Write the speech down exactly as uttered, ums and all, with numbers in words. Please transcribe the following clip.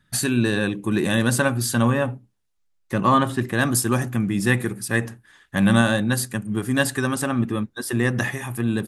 نفس ال- الكليه يعني مثلا في الثانويه كان اه نفس الكلام، بس الواحد كان بيذاكر في ساعتها. يعني انا الناس كان بيبقى في ناس كده مثلا بتبقى من الناس اللي هي الدحيحه في ال-